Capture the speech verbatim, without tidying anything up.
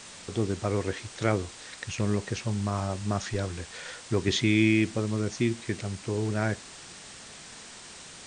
datos de paro registrados, que son los que son más, más fiables. Lo que sí podemos decir que tanto una